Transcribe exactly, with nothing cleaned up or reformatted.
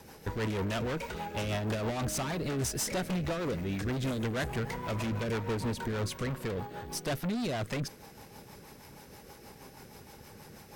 Radio Network, and alongside is Stephanie Garland, the Regional Director of the Better Business Bureau Springfield. Stephanie, uh, thanks